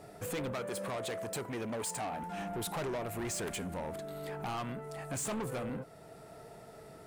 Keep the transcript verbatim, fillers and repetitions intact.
The thing about this project that took me the most time. There was quite a lot of research involved. Um, and some of them